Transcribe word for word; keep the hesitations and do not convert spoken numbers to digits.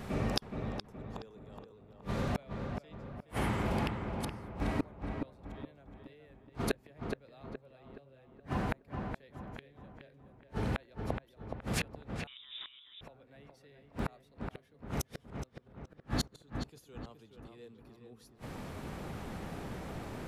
Through an average day then, because most